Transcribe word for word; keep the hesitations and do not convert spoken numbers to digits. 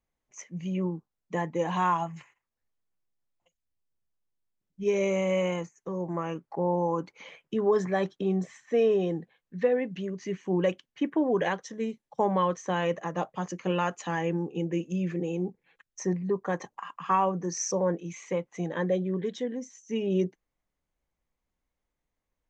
view that they have. Yes, oh my God. It was like insane, very beautiful. Like people would actually come outside at that particular time in the evening to look at h- how the sun is setting, and then you literally see it.